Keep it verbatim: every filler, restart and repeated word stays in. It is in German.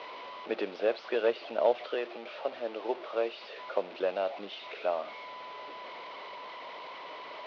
Mit dem selbstgerechten Auftreten von Herrn Rupprecht kommt Lennart nicht klar.